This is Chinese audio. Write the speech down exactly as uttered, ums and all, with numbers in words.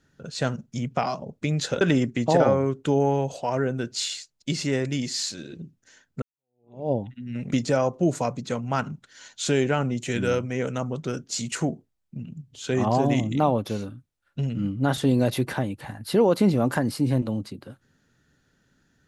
像怡保、槟城这里比较多华人的一些历史。哦，嗯，比较步伐比较慢，所以让你觉得没有那么的急促。嗯，所以这里，哦，那我觉得，嗯，嗯，那是应该去看一看。其实我挺喜欢看新鲜东西的。